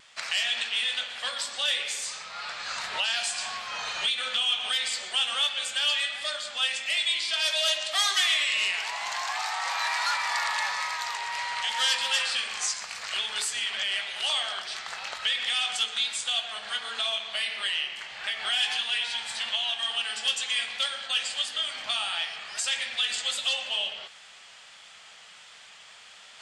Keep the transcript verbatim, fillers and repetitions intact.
And in first place, last Wiener Dog race runner-up is now in first place, Amy Scheibel and Kirby. Congratulations. You'll receive a large Big Gobs of Neat Stuff from River Dog Bakery. Congratulations to all of our winners. Once again, third place was Moon Pie. Second place was Opal.